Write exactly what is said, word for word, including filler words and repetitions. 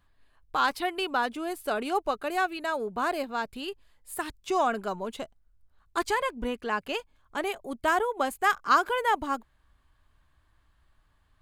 પાછળની બાજુએ સળિયો પકડ્યા વિના ઊભા રહેવાથી સાચો અણગમો છે. અચાનક બ્રેક લાગે અને ઉતારુ બસના આગળના ભાગ